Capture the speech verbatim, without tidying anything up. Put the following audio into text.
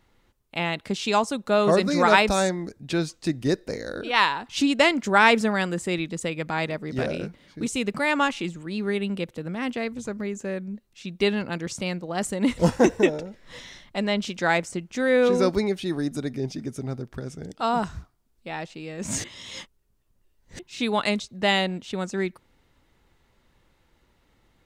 And because she also goes Hardly and drives enough time just to get there. Yeah. She then drives around the city to say goodbye to everybody. Yeah, we see the grandma. She's rereading Gift of the Magi for some reason. She didn't understand the lesson. And then she drives to Drew. She's hoping if she reads it again, she gets another present. Oh, yeah, she is. She want, and then she wants to read